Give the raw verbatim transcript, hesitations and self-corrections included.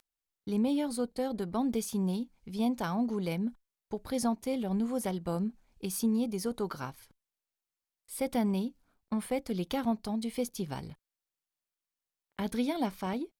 Les meilleurs auteurs de bande dessinée viennent à Angoulême pour présenter leurs nouveaux albums et signer des autographes. Cette année, on fête les quarante ans du festival. Adrien Lafaille,